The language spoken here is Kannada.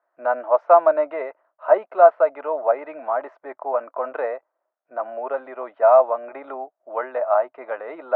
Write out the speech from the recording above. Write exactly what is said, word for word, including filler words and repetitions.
ನನ್ನ ಹೊಸ ಮನೆಗೆ ಹೈ ಕ್ಲಾಸ್ ಆಗಿರೋ ವೈರಿಂಗ್ ಮಾಡಿಸ್ಬೇಕು ಅನ್ಕೊಂಡ್ರೆ ನಮ್ಮೂರಲ್ಲಿರೋ ಯಾವ ಅಂಗಡಿಲೂ ಒಳ್ಳೆ ಆಯ್ಕೆಗಳೇ ಇಲ್ಲ.